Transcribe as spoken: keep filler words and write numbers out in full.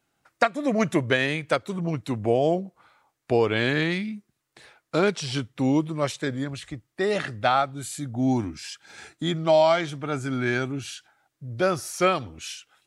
Tá tudo muito bem, tá tudo muito bom, porém, antes de tudo, nós teríamos que ter dados seguros. E nós, brasileiros, dançamos